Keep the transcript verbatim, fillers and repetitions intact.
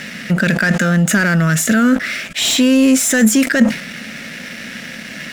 încărcată în țara noastră și să zic că